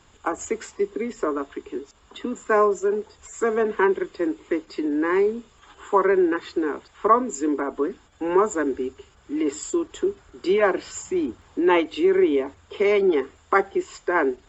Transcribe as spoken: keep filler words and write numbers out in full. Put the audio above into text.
are sixty-three South Africans, two thousand seven hundred thirty-nine foreign nationals from Zimbabwe, Mozambique, Lesotho, D R C, Nigeria, Kenya, Pakistan,